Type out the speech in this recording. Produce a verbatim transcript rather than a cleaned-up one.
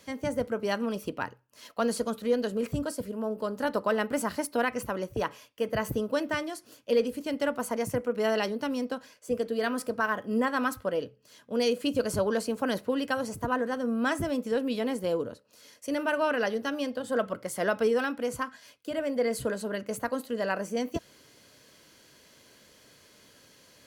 licencias de propiedad municipal. Cuando se construyó en dos mil cinco se firmó un contrato con la empresa gestora que establecía que tras cincuenta años el edificio entero pasaría a ser propiedad del ayuntamiento sin que tuviéramos que pagar nada más por él. Un edificio que según los informes publicados está valorado en más de veintidós millones de euros. Sin embargo, ahora el ayuntamiento, solo porque se lo ha pedido la empresa, quiere vender el suelo sobre el que está construida la residencia